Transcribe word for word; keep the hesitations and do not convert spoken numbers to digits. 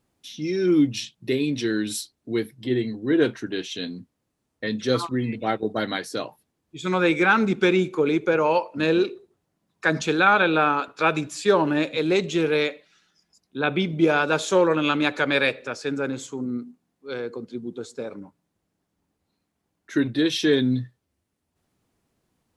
huge dangers with getting rid of tradition and just reading the Bible by myself. Ci sono dei grandi pericoli però nel cancellare la tradizione e leggere la Bibbia da solo nella mia cameretta senza nessun eh, contributo esterno. Tradition